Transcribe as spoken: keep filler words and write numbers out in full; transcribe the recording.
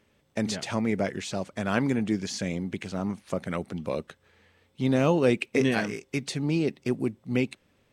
and to yeah. tell me about yourself. And I'm going to do the same because I'm a fucking open book. You know, like it, yeah. I, it to me, it, it would make